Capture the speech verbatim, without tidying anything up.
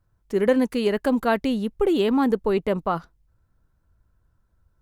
திருடனுக்கு இரக்கம் காட்டி இப்படி ஏமாந்து போயிட்டேன்பா.